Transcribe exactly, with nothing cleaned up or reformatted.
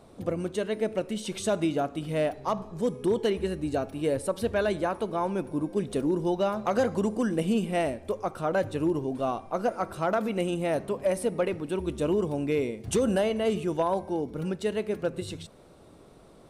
ब्रह्मचर्य के प्रति शिक्षा दी जाती है। अब वो दो तरीके से दी जाती है। सबसे पहला, या तो गांव में गुरुकुल जरूर होगा, अगर गुरुकुल नहीं है तो अखाड़ा जरूर होगा, अगर अखाड़ा भी नहीं है तो ऐसे बड़े बुजुर्ग जरूर होंगे जो नए नए युवाओं को ब्रह्मचर्य के प्रति शिक्षा